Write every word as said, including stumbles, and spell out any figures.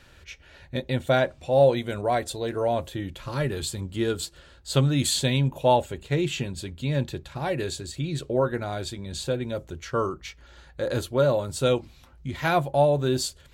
In fact, Paul even writes later on to Titus and gives some of these same qualifications again to Titus as he's organizing and setting up the church as well. And so you have all this